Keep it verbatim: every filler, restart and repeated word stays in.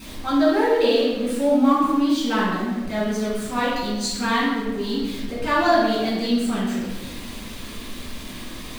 On the very day before Monk reached London, there was a fight in Strand between the cavalry and the infantry.